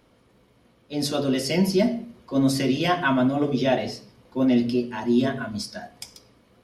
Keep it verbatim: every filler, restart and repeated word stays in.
En su adolescencia conocería a Manolo Villares, con el que haría amistad.